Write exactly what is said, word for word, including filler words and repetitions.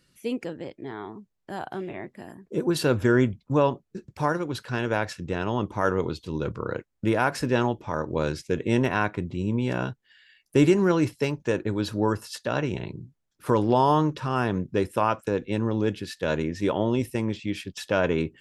think of it now, uh, America? It was a very, well, part of it was kind of accidental and part of it was deliberate. The accidental part was that in academia, they didn't really think that it was worth studying. For a long time, they thought that in religious studies, the only things you should study